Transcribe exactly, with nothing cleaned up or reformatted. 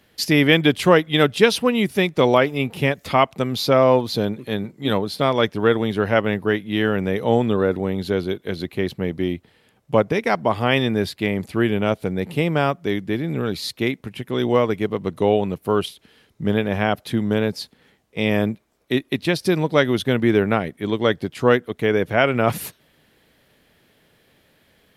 Steve, in Detroit, you know, just when you think the Lightning can't top themselves and, and, you know, it's not like the Red Wings are having a great year and they own the Red Wings as it, as the case may be, but they got behind in this game three to nothing. They came out, they, they didn't really skate particularly well. They gave up a goal in the first minute and a half, two minutes, and it, it just didn't look like it was going to be their night. It looked like Detroit, okay, they've had enough.